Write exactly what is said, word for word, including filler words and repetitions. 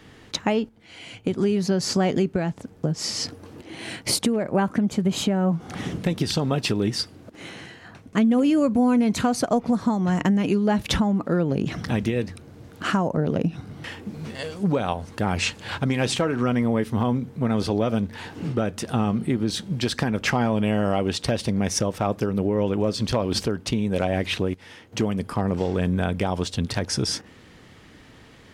tight, it leaves us slightly breathless. Stuart, welcome to the show. Thank you so much, Elise. I know you were born in Tulsa, Oklahoma, and that you left home early. I did. How early? Well, gosh. I mean, I started running away from home when I was eleven, but um, it was just kind of trial and error. I was testing myself out there in the world. It wasn't until I was thirteen that I actually joined the carnival in uh, Galveston, Texas.